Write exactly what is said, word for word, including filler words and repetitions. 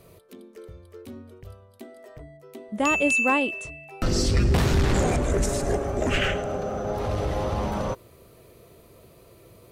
That is right.